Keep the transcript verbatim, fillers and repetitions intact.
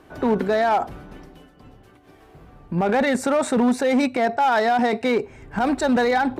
टूट गया। मगर इसरो शुरू से ही कहता आया है कि हम चंद्रयान